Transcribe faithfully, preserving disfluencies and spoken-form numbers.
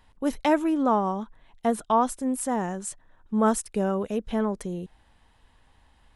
With every law, as Austin says, must go a penalty.